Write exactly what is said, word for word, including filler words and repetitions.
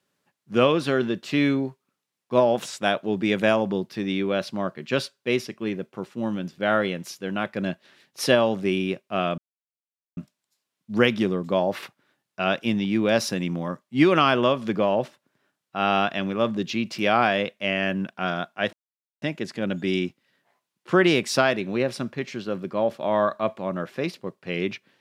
Those are the two Golfs that will be available to the U S market. Just basically the performance variants. They're not going to sell the uh, regular Golf uh, in the U S anymore. You and I love the Golf, uh, and we love the G T I, and uh, I th- think it's going to be pretty exciting. We have some pictures of the Golf R up on our Facebook page.